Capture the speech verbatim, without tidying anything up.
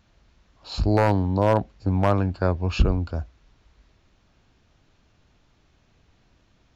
слон норм и маленькая пушинка